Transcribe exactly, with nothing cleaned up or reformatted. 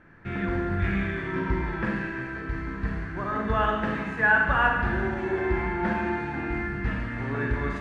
Quando a luz se apagou, foi você